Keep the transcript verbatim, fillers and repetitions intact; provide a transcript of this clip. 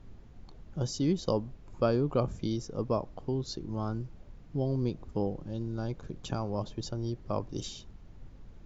A series of biographies about Khoo Seok Wan Wong Meng Voon and Lai Kew Chai was recently published